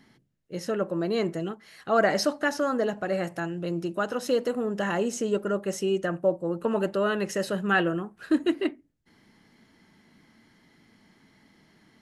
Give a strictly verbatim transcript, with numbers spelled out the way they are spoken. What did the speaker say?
Eso es lo conveniente, ¿no? Ahora, esos casos donde las parejas están veinticuatro siete juntas, ahí sí yo creo que sí, tampoco. Es como que todo en exceso es malo, ¿no?